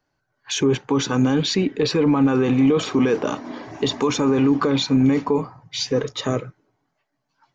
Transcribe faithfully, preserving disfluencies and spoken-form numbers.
Su esposa Nancy es hermana de Lilo Zuleta, esposa de Lucas Gnecco Cerchar.